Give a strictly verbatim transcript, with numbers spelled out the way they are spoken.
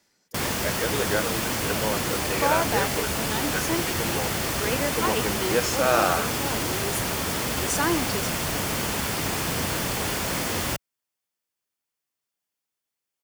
É, é legal un estremo bastante grande, Fallback is porque the significa ninth así como century. Greater como que height meant empieza above noise. The scientists